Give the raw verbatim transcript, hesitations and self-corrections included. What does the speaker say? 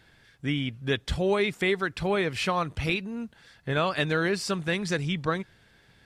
the the toy, favorite toy of Sean Payton, you know, and there is some things that he brings